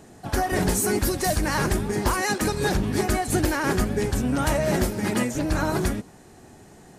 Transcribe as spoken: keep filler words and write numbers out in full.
ስንቱ ጀግና አያልቅም የኔ ዝና ዝናዬ የኔ ዝና